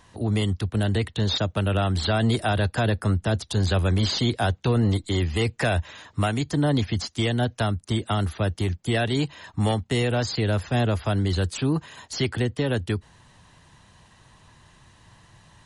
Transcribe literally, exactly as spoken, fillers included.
Omeny tompona ndraikitry ny sampanaraha amin'izany arakaraka mitatitry ny zava-misy ataon'ny évêque. Mamitina ny fitsidihana tamin'ity andro fahatelo ty ary Mon-Père Séraphin Rafanomezatsoa, secrétaire de